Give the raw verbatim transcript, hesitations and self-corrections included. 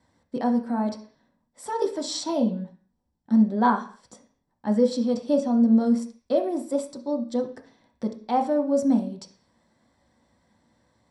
The other cried, "Sally, for shame!" and laughed as if she had hit on the most irresistible joke that ever was made.